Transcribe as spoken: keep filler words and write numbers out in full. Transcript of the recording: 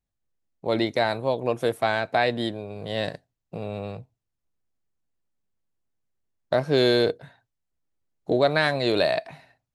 บริการพวกรถไฟฟ้าใต้ดินเนี่ยอืมก็คือกูก็นั่งอยู่แหละ